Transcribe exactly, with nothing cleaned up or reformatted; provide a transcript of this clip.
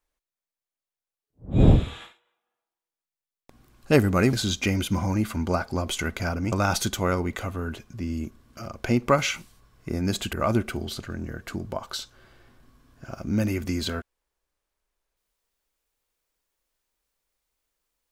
Hey everybody, this is James Mahoney from Black Lobster Academy. In the last tutorial we covered the uh, paintbrush. In this tutorial, other tools that are in your toolbox. Uh, many of these are